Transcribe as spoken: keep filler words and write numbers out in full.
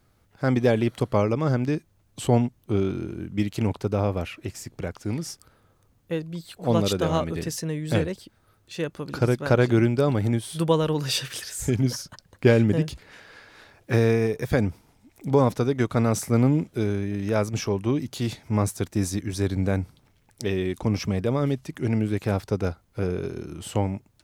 Hem bir derleyip toparlama hem de son e, bir iki nokta daha var eksik bıraktığımız. Evet, bir iki kulaç daha ötesine yüzerek evet. şey yapabiliriz. Kara, kara göründü ama henüz... Dubalara ulaşabiliriz. Henüz gelmedik. evet. e, efendim, bu haftada Gökhan Aslan'ın e, yazmış olduğu iki master tezi üzerinden e, konuşmaya devam ettik. Önümüzdeki haftada e, son